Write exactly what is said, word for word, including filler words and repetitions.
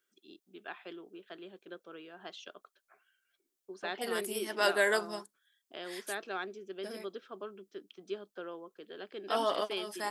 دقيق بيبقى حلو بيخليها كده طريه هشه اكتر. طب وساعات لو حلوة دي عندي هبقى لا اجربها. اه آه، وساعات لو عندي زبادي تمام. بضيفها برضو بت- بتديها الطراوه كده، لكن ده مش اه اه اساسي. فعلا